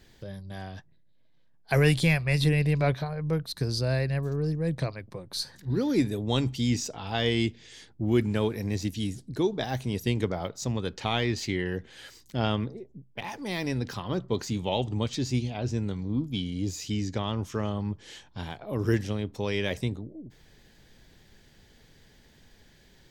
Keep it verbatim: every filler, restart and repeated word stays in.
then uh, I really can't mention anything about comic books because I never really read comic books. Really, the one piece I would note, and is if you go back and you think about some of the ties here, um, Batman in the comic books evolved much as he has in the movies. He's gone from uh, originally played, I think,